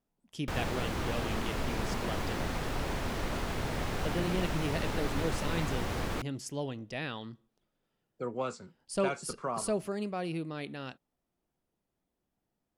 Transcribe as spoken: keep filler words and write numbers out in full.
keep that run going if he was left in. But then again, if, he, if there was no signs of him slowing down, there wasn't. So that's the problem. So for anybody who might not